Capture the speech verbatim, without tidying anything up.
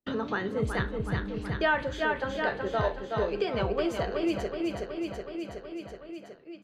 的环境下，第二就是当你感觉到有一点点危险了，预警预警预警预警预警预警预警预警。